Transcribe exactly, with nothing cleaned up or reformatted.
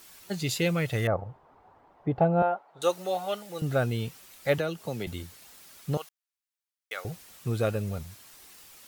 जिसे मायथाइयाव, बिथाङा जगम'हन मुंद्रानि एडाल्ट कमेडी न'टी याव नुजादोंमोन।